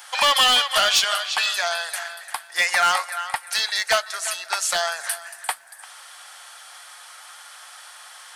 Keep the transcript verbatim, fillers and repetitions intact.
Mama, passion behind. Yeah, yeah, till you got to see the sign.